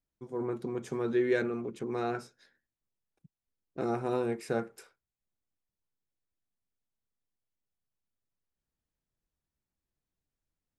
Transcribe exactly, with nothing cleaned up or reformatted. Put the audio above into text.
Un formato mucho más liviano, mucho más... Ajá, exacto.